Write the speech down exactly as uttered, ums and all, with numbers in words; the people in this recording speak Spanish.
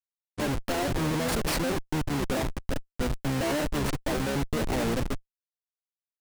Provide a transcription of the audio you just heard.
en una sección individual destinada principalmente a